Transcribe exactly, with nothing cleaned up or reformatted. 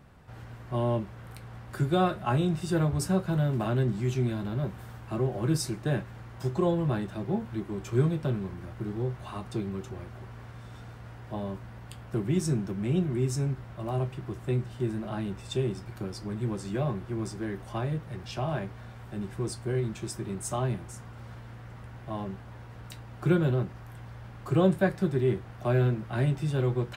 어, 그가 아이엔티제라고 생각하는 많은 이유 중에 하나는 바로 어렸을 때 부끄러움을 많이 타고 그리고 조용했다는 겁니다. 그리고 과학적인 걸 좋아했고. 어, the reason, the main reason a lot of people think he is an I N T J is because when he was young, he was very quiet and shy, and he was very interested in science. 어, 그러면은 그런 팩터들이 과연 아이엔티제라고